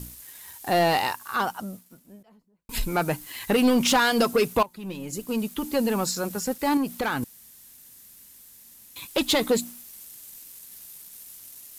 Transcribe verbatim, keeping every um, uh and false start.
eh, a, vabbè, rinunciando a quei pochi mesi, quindi tutti andremo a sessantasette anni tranne. E c'è questo